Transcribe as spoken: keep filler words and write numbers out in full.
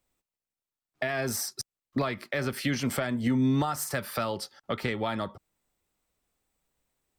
as like as a Fusion fan, you must have felt, okay, why not?